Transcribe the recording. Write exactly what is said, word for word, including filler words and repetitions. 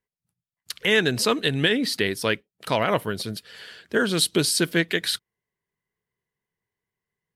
And in some, in many states, like Colorado, for instance, there's a specific exclusion